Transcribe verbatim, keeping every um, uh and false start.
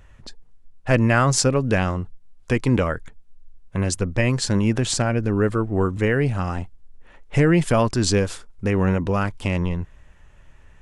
had now settled down, thick and dark, and as the banks on either side of the river were very high, Harry felt as if they were in a black canyon.